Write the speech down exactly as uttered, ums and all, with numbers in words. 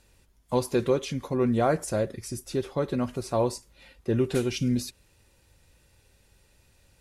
Aus der deutschen Kolonialzeit existiert heute noch das Haus der lutherischen Mission.